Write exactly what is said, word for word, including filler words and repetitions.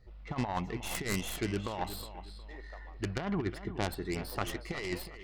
command exchange through the boss. The bandwidth capacity in such a case